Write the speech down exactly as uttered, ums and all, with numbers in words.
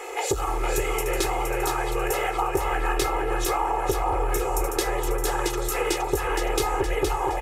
Some believers all the lies, but in my mind I know what's wrong. So I do the place with that, cause me, I'm not in my belong.